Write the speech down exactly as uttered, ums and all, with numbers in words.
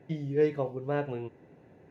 อีเฮ้ยขอบคุณมากมึง